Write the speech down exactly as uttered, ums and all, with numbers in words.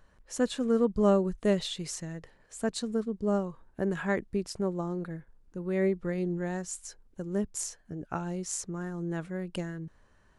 "Such a little blow with this," she said. "Such a little blow, and the heart beats no longer. The weary brain rests. The lips and eyes smile never again."